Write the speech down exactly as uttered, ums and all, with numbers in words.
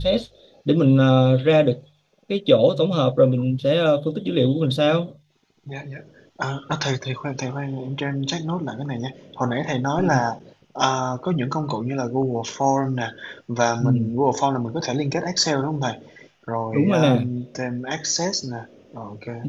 test để mình ờ, ra được cái chỗ tổng hợp rồi mình sẽ ờ, phân tích dữ liệu của mình sao. Dạ, dạ. À, à, thầy thầy khoan thầy khoan em cho em check nốt lại cái này nha. Hồi nãy thầy nói Ừ. là à, có những công cụ như là Google Form nè, và Ừ. mình Google Form là mình có thể liên kết Excel đúng không thầy? Rồi Đúng rồi nè. um, thêm Access nè. Rồi, ok.